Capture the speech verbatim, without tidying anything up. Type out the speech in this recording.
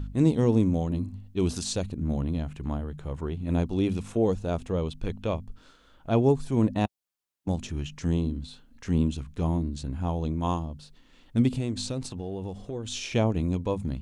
In the early morning, it was the second morning after my recovery, and I believe the fourth after I was picked up, I woke through an tumultuous dreams, dreams of guns and howling mobs, and became sensible of a horse shouting above me.